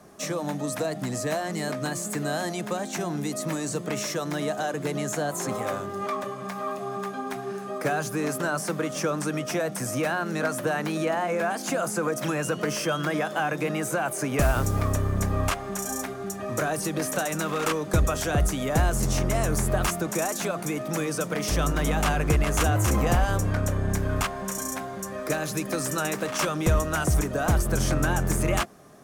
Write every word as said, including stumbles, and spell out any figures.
Чем обуздать нельзя, ни одна стена ни почем, ведь мы запрещенная организация. Каждый из нас обречен замечать изъян мироздания, и расчесывать мы запрещенная организация. Братья без тайного рукопожатия, сочиняю став стукачок, ведь мы запрещенная организация. Каждый, кто знает, о чем я у нас в рядах, старшина, ты зря.